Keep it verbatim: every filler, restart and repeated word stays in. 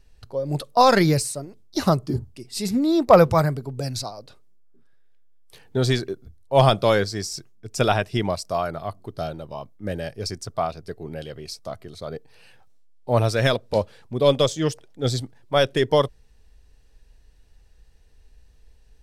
mutta arjessa ihan tykki. Siis niin paljon parempi kuin bensa-auto. No siis onhan toi siis, että sä lähdet himasta aina, akku täynnä vaan menee, ja sit sä pääset joku neljä viisisataa kilsaa, niin onhan se helppoa. Mutta on tossa just, no siis mä ajattelin Port-